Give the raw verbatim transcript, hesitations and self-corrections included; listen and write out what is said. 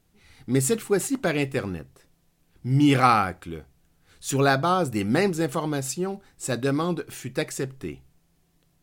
mais cette fois-ci par Internet. Miracle! Sur la base des mêmes informations, sa demande fut acceptée.